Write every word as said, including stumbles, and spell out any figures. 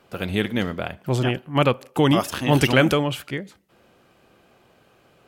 Daar een heerlijk nummer bij. Was een ja. heer... Maar dat kon niet, want de klemtoon was verkeerd.